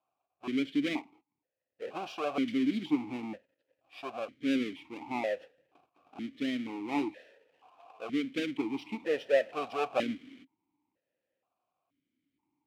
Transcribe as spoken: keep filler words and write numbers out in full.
He lifted up. Whosoever believes in him shall not perish but have eternal life. I intend to just keep this that page open.